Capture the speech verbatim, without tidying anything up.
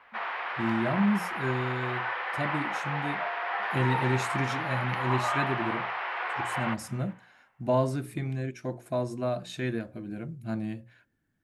İii, yalnız, eee, tabii şimdi ele eleştirici, yani, eleştirebilirim Türk sinemasını. Bazı filmleri çok fazla şey de yapabilirim, hani